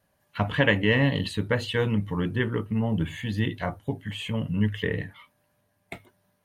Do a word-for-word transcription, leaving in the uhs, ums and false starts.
Après la guerre, il se passionne pour le développement de fusées à propulsion nucléaire.